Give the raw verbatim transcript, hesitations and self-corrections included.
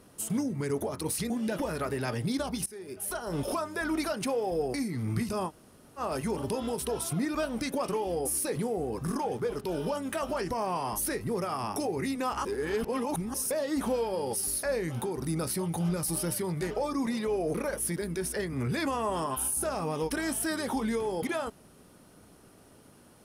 Número cuatrocientos, segunda cuadra de la avenida Vice, San Juan del Lurigancho. Invita Mayordomos dos mil veinticuatro, señor Roberto Huancahuaypa, señora Corina e hijos, en coordinación con la Asociación de Oruro, residentes en Lema. Sábado trece de julio, gran